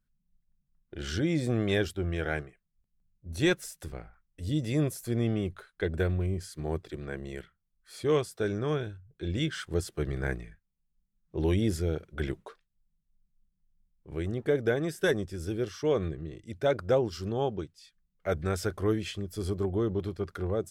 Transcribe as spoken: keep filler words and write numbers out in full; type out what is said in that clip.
Жизнь между мирами. Детство — единственный миг, когда мы смотрим на мир. Все остальное — лишь воспоминания. Луиза Глюк. Вы никогда не станете завершенными, и так должно быть. Одна сокровищница за другой будут открываться